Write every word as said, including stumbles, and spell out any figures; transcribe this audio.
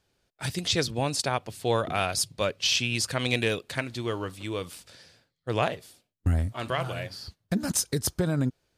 I think she has one stop before us, but she's coming in to kind of do a review of her life right. on Broadway. Nice. And that's it's been an